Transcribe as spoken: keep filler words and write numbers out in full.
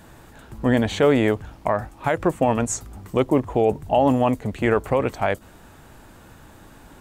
We're going to show you our high-performance, liquid-cooled, all-in-one computer prototype.